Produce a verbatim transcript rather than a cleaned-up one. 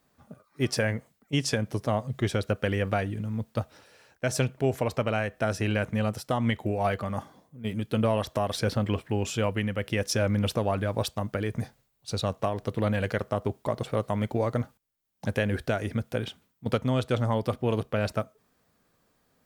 itse en, itse en tota, kyseistä peliä väijynyt, mutta tässä nyt Buffalosta vielä heittää silleen, että niillä on tässä tammikuun aikana, niin nyt on Dallas Stars ja Saint Louis Blues ja Winnipeg Jetsia ja Minnesota Wildia vastaan pelit, niin se saattaa olla, että tulee neljä kertaa tukkaa tuossa vielä tammikuun aikana. Et en yhtään ihmettelisi. Mutta noista, jos ne halutaan pudotuspeleistä